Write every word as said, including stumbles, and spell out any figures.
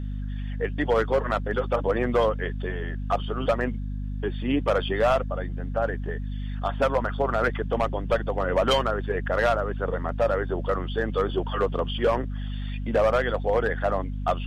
el tipo que corre una pelota poniendo este, absolutamente sí para llegar, para intentar este, hacerlo mejor una vez que toma contacto con el balón, a veces descargar, a veces rematar, a veces buscar un centro, a veces buscar otra opción, y la verdad que los jugadores dejaron absolutamente